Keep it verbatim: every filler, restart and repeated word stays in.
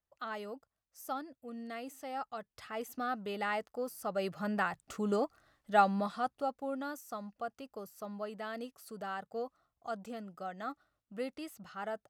आयोग सन् उन्नाइस सय अट्ठाइसमा बेलायतको सबैभन्दा ठुलो र महत्त्वपूर्ण सम्पत्तिको संवैधानिक सुधारको अध्ययन गर्न ब्रिटिस भारत